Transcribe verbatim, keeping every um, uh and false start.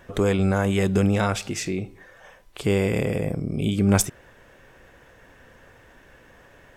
του Έλληνα, η έντονη άσκηση και η γυμναστική.